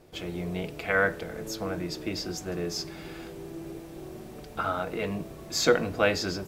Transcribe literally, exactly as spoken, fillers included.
A unique character. It's one of these pieces that is, uh, in certain places,